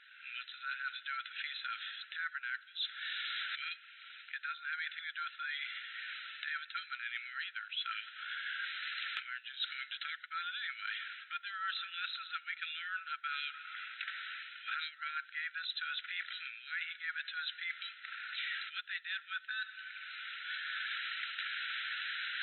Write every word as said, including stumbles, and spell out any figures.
What does that have to do with the Feast of Tabernacles? Well, it doesn't have anything to do with the Day of Atonement anymore either, so we're just going to talk about it anyway. But there are some lessons that we can learn about how God gave this to his people and why he gave it to his people. What they did with it,